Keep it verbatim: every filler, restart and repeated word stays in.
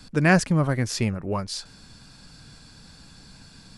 Then ask him if I can see him at once.